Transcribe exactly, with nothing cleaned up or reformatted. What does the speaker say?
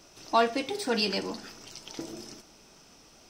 অল্প একটু ছড়িয়ে দেব।